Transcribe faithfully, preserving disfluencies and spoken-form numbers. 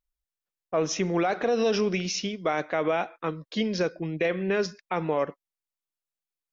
El simulacre de judici va acabar amb quinze condemnes a mort.